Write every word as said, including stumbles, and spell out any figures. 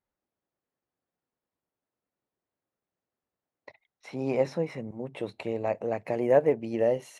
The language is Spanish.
Sí, eso dicen muchos, que la la calidad de vida es